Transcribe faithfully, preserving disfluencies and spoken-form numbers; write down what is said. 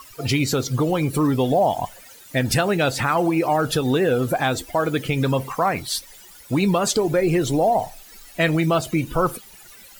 Jesus going through the law and telling us how we are to live as part of the kingdom of Christ. We must obey his law, and we must be perfect.